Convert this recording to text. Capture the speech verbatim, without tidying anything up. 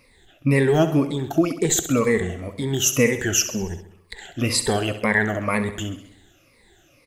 nel luogo in cui esploreremo i misteri più oscuri, le storie paranormali più